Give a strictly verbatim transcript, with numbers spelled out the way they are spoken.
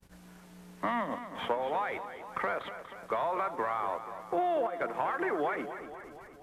Hmm, so light, crisp, golden brown. Oh, I can hardly wait.